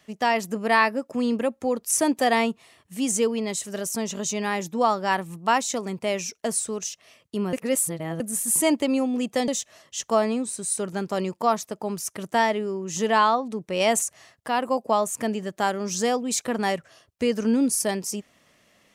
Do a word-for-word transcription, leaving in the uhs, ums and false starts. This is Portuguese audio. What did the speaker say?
Capitais de Braga, Coimbra, Porto, Santarém, Viseu e nas federações regionais do Algarve, Baixo Alentejo, Açores e Madeira. De sessenta mil militantes escolhem o sucessor de António Costa como secretário-geral do P S, cargo ao qual se candidataram José Luís Carneiro, Pedro Nuno Santos e